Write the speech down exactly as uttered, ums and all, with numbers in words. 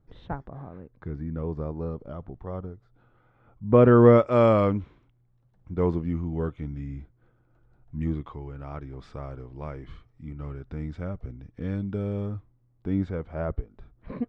Shopaholic. Because he knows I love Apple products. But uh, uh, those of you who work in the musical and audio side of life, you know that things happen. And uh, things have happened.